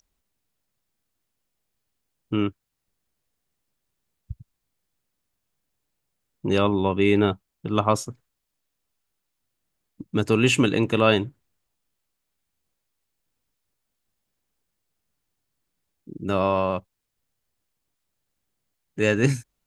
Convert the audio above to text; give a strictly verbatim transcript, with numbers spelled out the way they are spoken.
مم. يلا بينا. إيه اللي حصل؟ ما تقوليش من الانكلاين. ده دي, دي